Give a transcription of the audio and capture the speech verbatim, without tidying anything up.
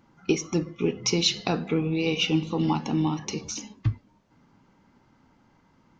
is the British abbreviation for mathematics.